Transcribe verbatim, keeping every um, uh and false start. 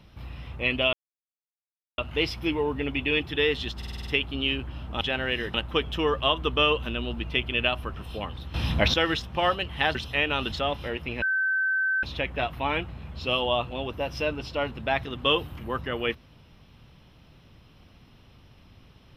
And uh, basically what we're going to be doing today is just taking you on a generator on a quick tour of the boat, and then we'll be taking it out for performance. Our service department has and on the itself, everything has checked out fine. So uh, well, with that said, let's start at the back of the boat, work our way